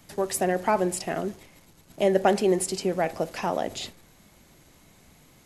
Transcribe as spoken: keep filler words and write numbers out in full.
Work Center, Provincetown, and the Bunting Institute of Radcliffe College.